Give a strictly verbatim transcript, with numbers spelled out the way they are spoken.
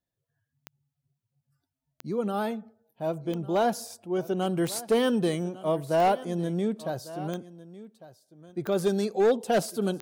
You and I have been blessed with an understanding of that in the New Testament, because in the Old Testament